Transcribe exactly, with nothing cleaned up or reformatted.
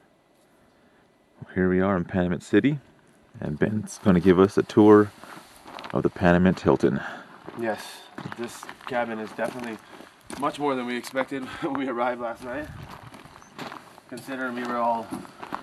Here we are in Panamint City, and Ben's going to give us a tour of the Panamint Hilton. Yes, this cabin is definitely much more than we expected when we arrived last night, considering we were all